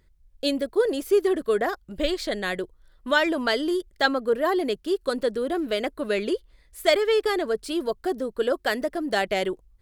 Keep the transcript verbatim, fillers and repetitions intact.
ఇందుకు నిశీధుడు కూడా భేష్ అన్నాడు. వాళ్ళు మళ్లీ తమ గుర్రాలనెక్కి కొంతదూరం వెనక్కు వెళ్లి శరవేగాన వచ్చి ఒక్క దూకులో కందకం దాటారు.